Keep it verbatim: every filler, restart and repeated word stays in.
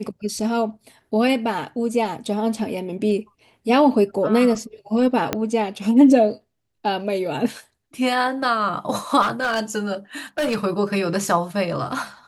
国的时候，我会把物价转换成人民币，然后我回国内的时候，我会把物价转换成呃美元。天呐，哇，那真的，那你回国可以有的消费了。